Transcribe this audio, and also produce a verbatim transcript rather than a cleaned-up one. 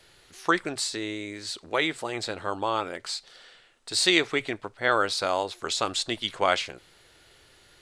frequencies, wavelengths, and harmonics to see if we can prepare ourselves for some sneaky question.